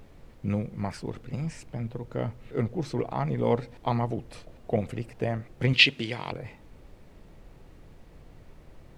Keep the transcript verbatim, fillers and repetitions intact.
Nu m-a surprins pentru că în cursul anilor am avut conflicte principiale